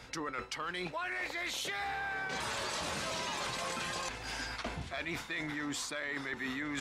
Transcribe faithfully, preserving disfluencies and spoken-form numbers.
to an attorney? What is this shit? Anything you say may be used